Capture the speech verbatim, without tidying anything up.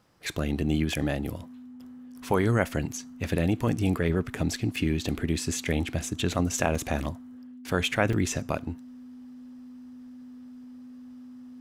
explained in the user manual. For your reference, if at any point the engraver becomes confused and produces strange messages on the status panel, first try the reset button.